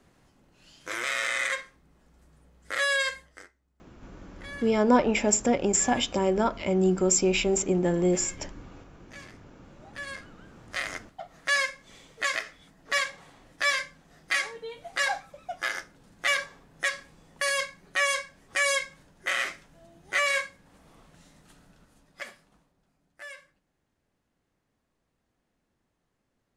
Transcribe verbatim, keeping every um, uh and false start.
We are not interested in such dialogue and negotiations in the least.